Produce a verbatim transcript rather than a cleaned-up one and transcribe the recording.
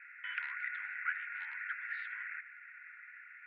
Target already marked with smoke.